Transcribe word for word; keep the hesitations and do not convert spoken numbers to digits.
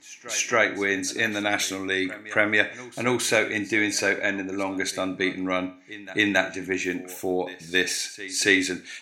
straight wins in the National League Premier, and also in doing so ending the longest unbeaten run in that division for this season.